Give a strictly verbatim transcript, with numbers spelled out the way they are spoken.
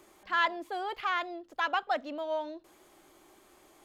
ทันซื้อทันสตาร์บัคเปิดกี่โมง